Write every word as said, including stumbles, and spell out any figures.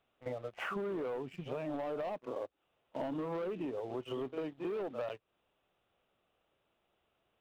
and a trio. She sang light opera on the radio, which was a big deal back